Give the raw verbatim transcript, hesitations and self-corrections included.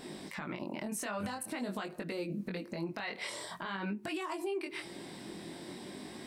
coming. And so that's kind of like the big, the big thing. But, um, but yeah, I think